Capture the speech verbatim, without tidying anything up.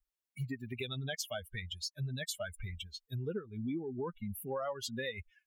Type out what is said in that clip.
he did it again on the next five pages and the next five pages. And literally, we were working four hours a day